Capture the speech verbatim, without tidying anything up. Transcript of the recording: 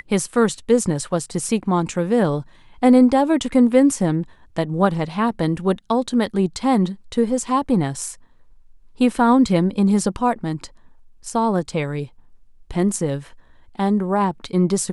His first business was to seek Montraville and endeavor to convince him that what had happened would ultimately tend to his happiness. He found him in his apartment, solitary, pensive, and wrapped in disagreeable